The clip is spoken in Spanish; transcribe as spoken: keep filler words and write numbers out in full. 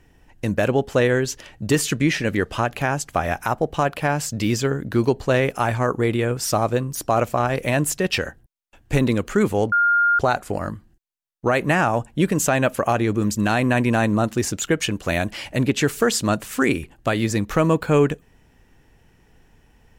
Embeddable players, distribution of your podcast via Apple Podcasts, Deezer, Google Play, iHeartRadio, Savin, Spotify, and Stitcher. Pending approval, platform. Right now, you can sign up for Audioboom's nine ninety-nine monthly subscription plan and get your first month free by using promo code